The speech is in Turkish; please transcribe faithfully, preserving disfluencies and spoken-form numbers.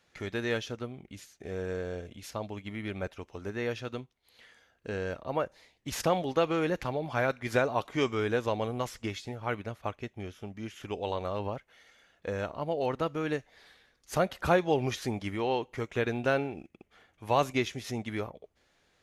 Köyde de yaşadım, İs- e, İstanbul gibi bir metropolde de yaşadım. E, ama İstanbul'da böyle tamam hayat güzel akıyor böyle zamanın nasıl geçtiğini harbiden fark etmiyorsun. Bir sürü olanağı var. E, ama orada böyle sanki kaybolmuşsun gibi o köklerinden vazgeçmişsin gibi.